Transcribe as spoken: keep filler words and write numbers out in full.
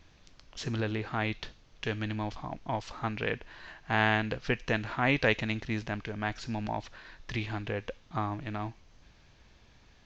Similarly, height to a minimum of, of one hundred, and width and height I can increase them to a maximum of three hundred, um, you know